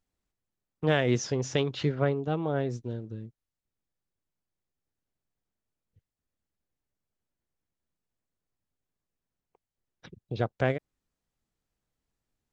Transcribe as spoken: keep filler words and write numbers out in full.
É, isso incentiva ainda mais, né? Daí. Já pega